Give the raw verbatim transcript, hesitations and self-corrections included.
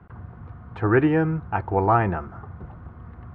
Pteridium aquilinum.